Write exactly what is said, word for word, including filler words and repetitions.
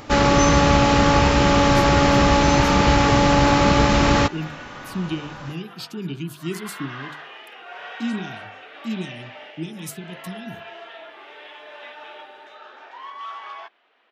Und zu der neunten Stunde rief Jesus laut: Eli, Eli, lama sabachthani?